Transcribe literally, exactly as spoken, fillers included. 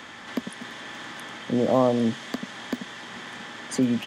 And on to